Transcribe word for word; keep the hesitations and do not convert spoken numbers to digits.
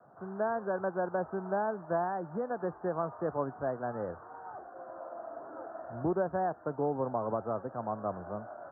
Zərbə zərbəsindən və yenə də Stefan Stepovic fərqlənir. Bu dəfə hətta qol vurmağı bacardı komandamızın.